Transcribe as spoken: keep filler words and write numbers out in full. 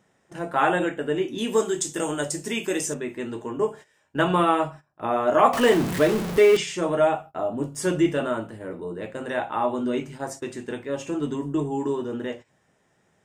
ಕಾಲಘಟ್ಟದಲ್ಲಿ ಈ ಒಂದು ಚಿತ್ರವನ್ನ ಚಿತ್ರೀಕರಿಸಬೇಕೆಂದುಕೊಂಡು ನಮ್ಮ ರಾಕ್ಲೈನ್ ವೆಂಕಟೇಶ್ ಅವರ ಮುತ್ಸದ್ದಿತನ ಅಂತ ಹೇಳ್ಬಹುದು. ಯಾಕಂದ್ರೆ ಆ ಒಂದು ಐತಿಹಾಸಿಕ ಚಿತ್ರಕ್ಕೆ ಅಷ್ಟೊಂದು ದುಡ್ಡು ಹೂಡುವುದಂದ್ರೆ